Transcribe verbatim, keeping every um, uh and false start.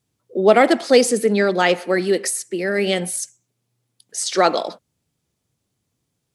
What are the places in your life where you experience struggle?